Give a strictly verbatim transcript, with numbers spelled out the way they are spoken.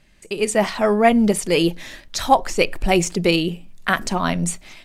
It is a horrendously toxic place to be at times.